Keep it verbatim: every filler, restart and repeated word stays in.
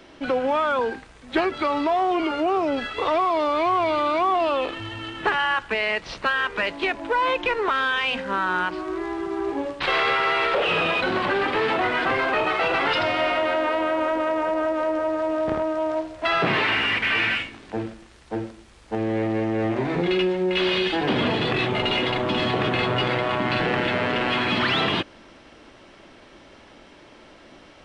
The world, just a lone wolf. Oh, oh. Stop it, stop it. You're breaking my heart.